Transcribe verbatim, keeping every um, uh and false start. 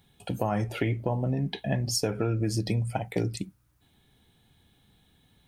by three permanent and several visiting faculty.